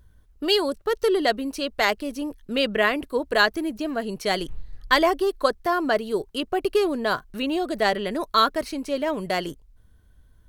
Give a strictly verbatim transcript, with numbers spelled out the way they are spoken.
మీ ఉత్పత్తులు లభించే ప్యాకేజింగ్ మీ బ్రాండ్కు ప్రాతినిధ్యం వహించాలి, అలాగే కొత్త మరియు ఇప్పటికే ఉన్న వినియోగదారులను ఆకర్షించేలా ఉండాలి.